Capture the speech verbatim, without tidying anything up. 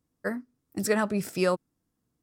It's going to help you feel